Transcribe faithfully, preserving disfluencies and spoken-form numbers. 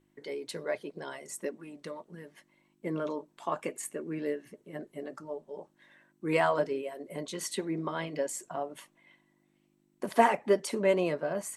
day to recognize that we don't live in little pockets, that we live in, in a global reality, and, and just to remind us of the fact that too many of us